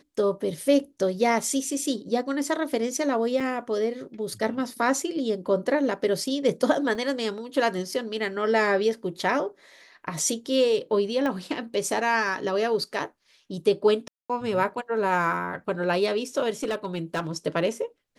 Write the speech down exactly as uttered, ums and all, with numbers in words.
Todo perfecto, ya, sí, sí, sí, ya con esa referencia la voy a poder buscar más fácil y encontrarla, pero sí, de todas maneras me llamó mucho la atención, mira, no la había escuchado, así que hoy día la voy a empezar a, la voy a buscar y te cuento cómo me Ujú. va cuando la, cuando la haya visto, a ver si la comentamos, ¿te parece?